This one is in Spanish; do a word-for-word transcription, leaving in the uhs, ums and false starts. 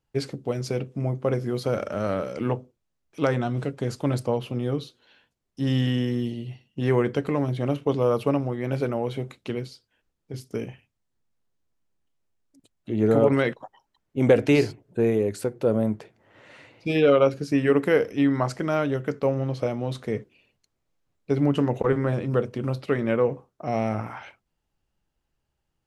es que pueden ser muy parecidos a, a lo, la dinámica que es con Estados Unidos. Y, y ahorita que lo mencionas, pues la verdad suena muy bien ese negocio que quieres, este, Yo quiero conforme, invertir, sí, exactamente. sí, la verdad es que sí, yo creo que, y más que nada, yo creo que todo el mundo sabemos que es mucho mejor inve- invertir nuestro dinero a,